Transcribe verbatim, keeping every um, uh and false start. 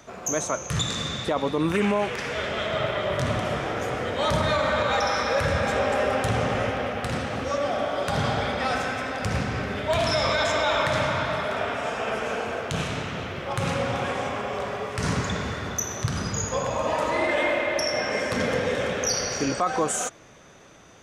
μέσα και από τον Δήμο. Φιλιππάκος